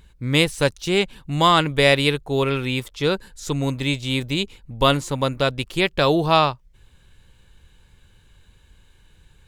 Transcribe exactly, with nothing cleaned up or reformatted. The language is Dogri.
में सच्चैं म्हान बैरियर कोरल रीफ च समुंदरी जीवन दी बन्न-सबन्नता दिक्खियै टऊ हा।